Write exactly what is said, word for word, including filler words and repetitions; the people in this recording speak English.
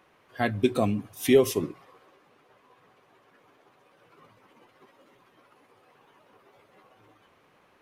had become fearful.